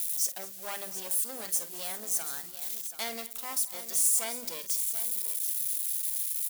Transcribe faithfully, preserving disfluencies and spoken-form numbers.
of one of the affluents of the Amazon, and if possible descended